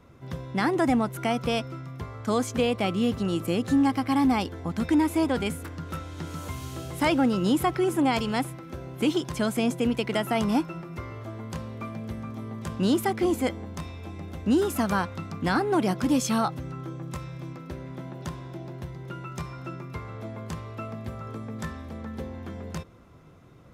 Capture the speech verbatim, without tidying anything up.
何度でも使えて、投資で得た利益に税金がかからないお得な制度です。最後にニーサクイズがあります。ぜひ挑戦してみてくださいね。ニーサクイズ。ニーサは何の略でしょう？